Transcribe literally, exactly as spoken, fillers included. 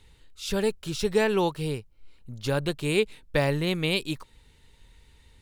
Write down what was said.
छड़े किश गै लोक हे जद् के पैह्‌लें में इक